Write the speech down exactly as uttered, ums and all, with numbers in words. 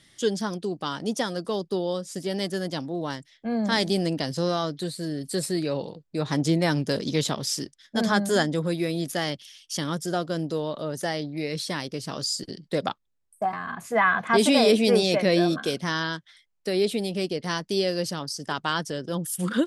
顺畅度吧，你讲的够多，时间内真的讲不完，嗯，他一定能感受到就是这是有有含金量的一个小时，那他自然就会愿意再想要知道更多，而再约下一个小时，对吧？对啊，是啊，他也许也许你也可以给他，对，也许你可以给他第二个小时打八折这种福